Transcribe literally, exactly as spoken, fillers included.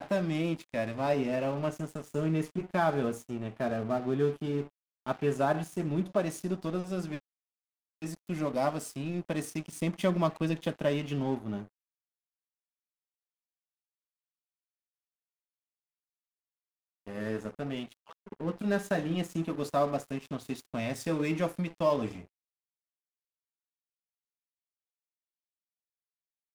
Exatamente, cara. Vai, era uma sensação inexplicável, assim, né, cara? O bagulho que, apesar de ser muito parecido todas as vezes que tu jogava, assim, parecia que sempre tinha alguma coisa que te atraía de novo, né? É, exatamente. Outro nessa linha, assim, que eu gostava bastante, não sei se tu conhece, é o Age of Mythology.